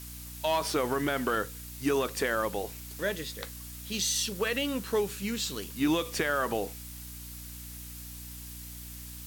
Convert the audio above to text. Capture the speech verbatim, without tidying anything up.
Also, remember, you look terrible. Register. He's sweating profusely. You look terrible.